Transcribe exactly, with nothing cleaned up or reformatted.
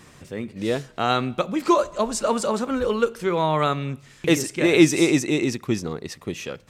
I think. Yeah. Um, but we've got. I was. I was. I was having a little look through our. Um, it's, it is. It is. It is a quiz night. It's a quiz show.